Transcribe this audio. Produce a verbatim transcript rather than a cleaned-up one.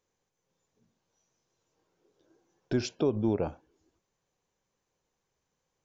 ты что дура